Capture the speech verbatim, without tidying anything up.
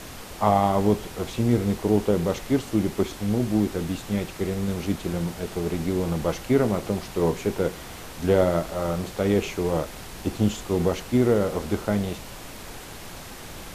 А вот всемирный Курултай-Башкир, судя по всему, будет объяснять коренным жителям этого региона, башкирам, о том, что вообще-то для настоящего этнического башкира вдыхание